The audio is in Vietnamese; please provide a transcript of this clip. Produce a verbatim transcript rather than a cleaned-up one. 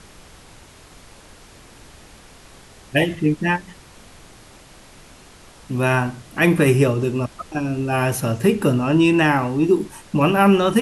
Đấy, chính xác. Và anh phải hiểu được nó là, là sở thích của nó như nào. Ví dụ món ăn nó thích